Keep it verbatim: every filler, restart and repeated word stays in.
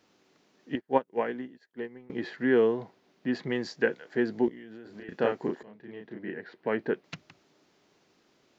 If what Wylie is claiming is real, this means that Facebook users' data could continue to be exploited.